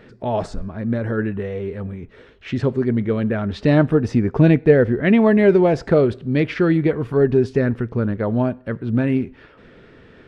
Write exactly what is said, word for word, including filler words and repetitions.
It's awesome. I met her today, and we she's hopefully going to be going down to Stanford to see the clinic there. If you're anywhere near the West Coast, make sure you get referred to the Stanford Clinic. I want as many